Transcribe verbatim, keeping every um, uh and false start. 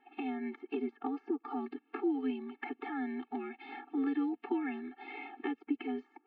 and it is also called Purim Katan, or Little Purim. That's because